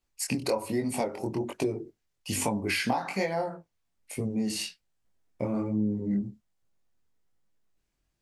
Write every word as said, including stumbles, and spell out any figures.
Es gibt auf jeden Fall Produkte, die vom Geschmack her für mich ähm,